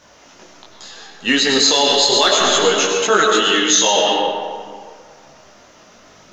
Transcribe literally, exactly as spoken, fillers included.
Using the solvent selection switch, turn it to use solvent.